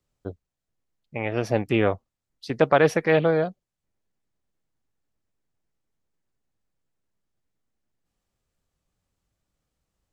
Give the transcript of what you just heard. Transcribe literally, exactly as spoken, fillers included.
en ese sentido. ¿Sí te parece que es lo ideal?